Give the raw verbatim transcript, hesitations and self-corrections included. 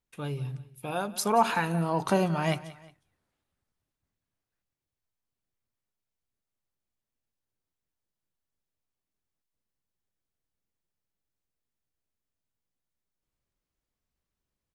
شوية يعني. فبصراحة يعني أنا واقعي معاك يعني.